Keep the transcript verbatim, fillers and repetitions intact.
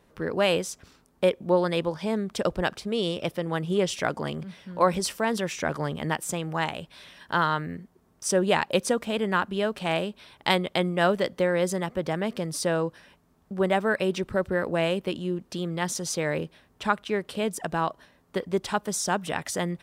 appropriate ways, it will enable him to open up to me if and when he is struggling mm-hmm. or his friends are struggling in that same way. Um, so yeah, it's okay to not be okay, and, and know that there is an epidemic. And so whatever age appropriate way that you deem necessary, talk to your kids about the, the toughest subjects. And